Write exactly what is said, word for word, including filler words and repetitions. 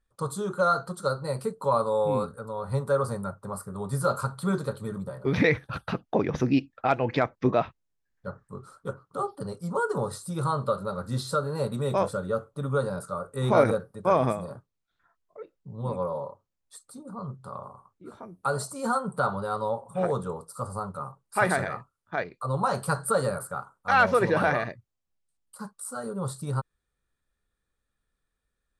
途中から、途中からね、結構あの、うん。あの、変態路線になってますけど、実はか決めるときは決めるみたいな。ね、かっこよすぎ。あのギャップが。ギャップ。いや、だってね、今でもシティハンターってなんか実写でね、リメイクあ、したりやってるぐらいじゃないですか。映画はい。でやってたりですね。あもうだから、シティハンター。シティハンあの、タシティハンターもね、あの、ー。はい。北条司さんか、はいはいはい。作者が。はい。あの、前、キャッツアイじゃないですか。あああ、の、そうですよ。その前は。はいはい。キャッツアイよりもシティハン